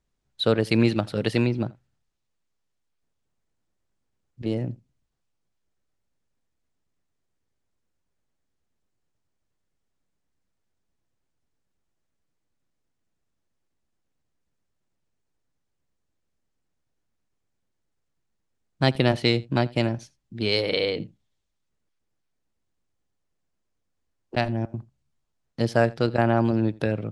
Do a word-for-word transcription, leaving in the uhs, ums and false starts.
Sobre sí misma, sobre sí misma. Bien. Máquinas, sí, máquinas. Bien. Ganamos. Exacto, ganamos, mi perro.